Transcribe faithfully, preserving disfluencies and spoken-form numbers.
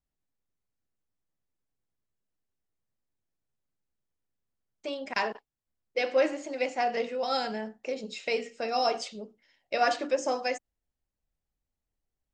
Sim, cara. Depois desse aniversário da Joana, que a gente fez, que foi ótimo, eu acho que o pessoal vai